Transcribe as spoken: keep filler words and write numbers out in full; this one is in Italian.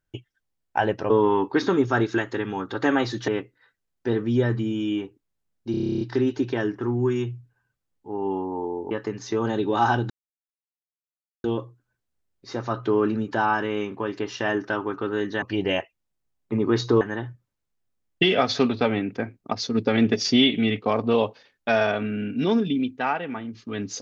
alle prove. Questo mi fa riflettere molto. A te mai succede per via di, di critiche altrui o di attenzione a riguardo sia fatto limitare in qualche scelta o qualcosa del genere? Idee. Quindi questo genere? Sì, assolutamente, assolutamente sì, mi ricordo ehm, non limitare ma influenzare.